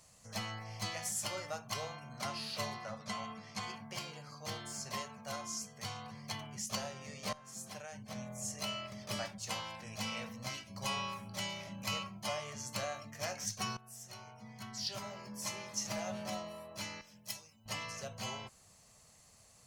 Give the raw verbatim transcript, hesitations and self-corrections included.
Я свой вагон нашел давно, и переход цветастый, листаю я страницы потертых дневников, где поезда, как спицы, сжимают цветь домов. Мой путь забыл.